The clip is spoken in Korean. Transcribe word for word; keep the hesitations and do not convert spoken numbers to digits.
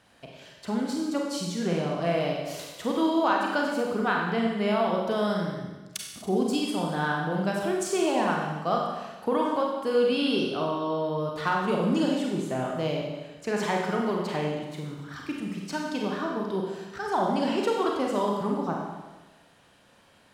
정신적 지주래요. 예. 저도 아직까지 제가 그러면 안 되는데요. 어떤 고지서나 뭔가 설치해야 하는 것, 그런 것들이, 어, 다 우리 언니가 해주고 있어요. 네. 제가 잘 그런 거를 잘 좀 하기 좀 귀찮기도 하고, 또 항상 언니가 해줘 버릇해서 그런 것 같아요.